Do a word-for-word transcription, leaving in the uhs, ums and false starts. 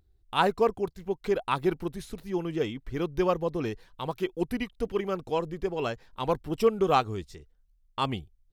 আয়কর কর্তৃপক্ষের আগের প্রতিশ্রুতি অনুযায়ী ফেরত দেওয়ার বদলে আমাকে অতিরিক্ত পরিমাণ কর দিতে বলায় আমার প্রচণ্ড রাগ হয়েছে। আমি